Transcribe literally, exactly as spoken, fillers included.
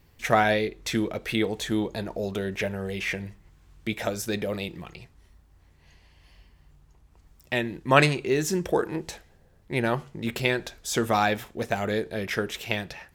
try to appeal to an older generation because they donate money. And money is important. You know, you can't survive without it. A church can't